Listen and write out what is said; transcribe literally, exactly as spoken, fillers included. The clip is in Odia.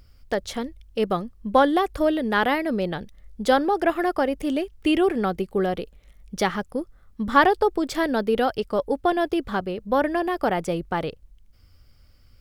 ତଚ୍ଛନ୍ ଏବଂ ବଲ୍ଲାଥୋଲ ନାରାୟଣ ମେନନ ଜନ୍ମଗ୍ରହଣ କରିଥିଲେ ତିରୁର୍ ନଦୀ କୂଳରେ, ଯାହାକୁ ଭାରତପୁଝା ନଦୀର ଏକ ଉପନଦୀ ଭାବେ ବର୍ଣ୍ଣନା କରାଯାଇପାରେ ।